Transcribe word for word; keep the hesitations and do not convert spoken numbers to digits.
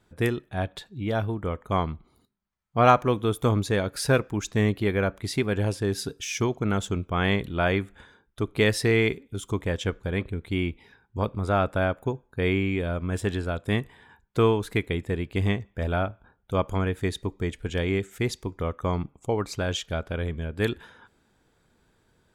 दिल at Yahoo dot com. और आप लोग दोस्तों हमसे अक्सर पूछते हैं कि अगर आप किसी वजह से इस शो को ना सुन पाएँ लाइव तो कैसे उसको कैचअप करें, क्योंकि बहुत मज़ा आता है आपको, कई मैसेजेस आते हैं। तो उसके कई तरीके हैं। पहला तो आप हमारे फेसबुक पेज पर जाइए, Facebook dot com forward slash गाता रहे मेरा दिल।